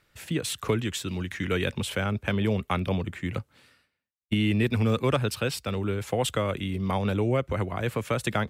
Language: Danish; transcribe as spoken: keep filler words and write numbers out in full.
firs kuldioxidmolekyler i atmosfæren per million andre molekyler. I nitten otteoghalvtreds, da nogle forskere i Mauna Loa på Hawaii for første gang